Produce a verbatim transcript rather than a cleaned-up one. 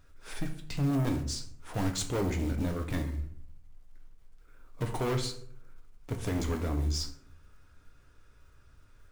Fifteen minutes for an explosion that never came. Of course, the things were dummies.